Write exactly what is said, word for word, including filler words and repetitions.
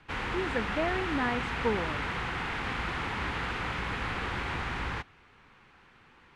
He is a very nice boy.